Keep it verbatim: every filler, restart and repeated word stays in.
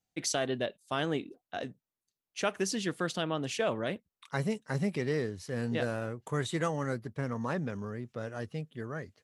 excited that finally, uh, Chuck, this is your first time on the show, right? I think I think it is. And yeah. uh, of course, you don't want to depend on my memory, but I think you're right.